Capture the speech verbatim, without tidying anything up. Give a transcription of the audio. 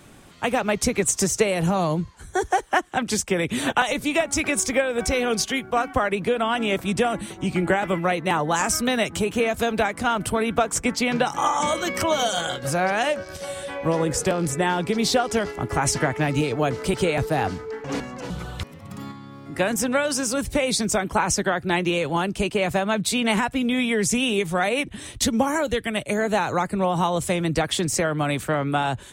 I got my tickets to stay at home. I'm just kidding. Uh, if you got tickets to go to the Tejon Street Block Party, good on you. If you don't, you can grab them right now. Last minute, K K F M dot com. twenty bucks gets you into all the clubs, all right? Rolling Stones now. Give Me Shelter on Classic Rock ninety-eight point one K K F M. Guns N' Roses with Patience on Classic Rock ninety-eight point one K K F M. I'm Gina. Happy New Year's Eve, right? Tomorrow they're going to air that Rock and Roll Hall of Fame induction ceremony from... Uh,